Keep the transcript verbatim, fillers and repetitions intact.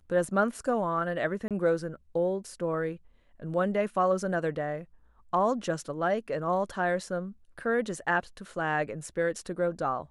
But as months go on and everything grows an old story, and one day follows another day, all just alike and all tiresome, courage is apt to flag and spirits to grow dull.